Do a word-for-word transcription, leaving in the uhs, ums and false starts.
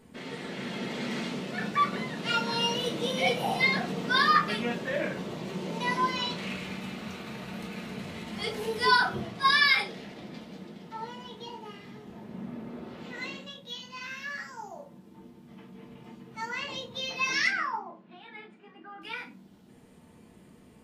It's right there. It's so fun! I want to get out. I want to get out. I want to get out. Hannah, it's going to go again.